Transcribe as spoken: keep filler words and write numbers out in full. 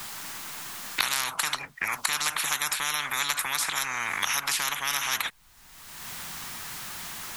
انا اؤكد لك اؤكد لك في حاجات فعلا بيقول لك في مصر محدش يعرف عنها حاجه.